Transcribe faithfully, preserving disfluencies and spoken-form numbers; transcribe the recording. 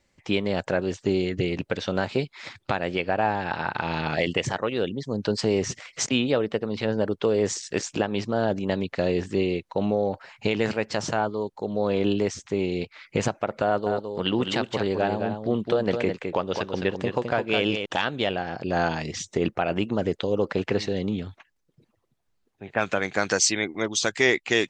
tiene a través de, del personaje para llegar a, a el desarrollo del mismo. Entonces, sí, ahorita que mencionas Naruto es, es la misma dinámica, es de cómo él es rechazado, cómo él este, es apartado o lucha por llegar a un punto en el que, que cuando se convierte en Hokage, él cambia la, la, este, el paradigma de todo lo que él creció de niño. Me encanta, me encanta. Sí, me, me gusta que, que,